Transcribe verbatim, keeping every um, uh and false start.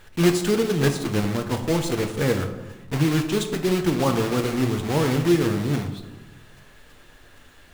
He had stood in the midst of them like a horse at a fair, and he was just beginning to wonder whether he was more angry or amused.